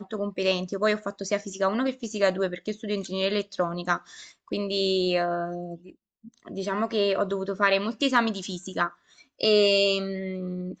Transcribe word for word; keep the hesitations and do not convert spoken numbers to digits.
molto competenti. Io poi ho fatto sia fisica uno che fisica due perché studio ingegneria elettronica, quindi eh, di- diciamo che ho dovuto fare molti esami di fisica e mh,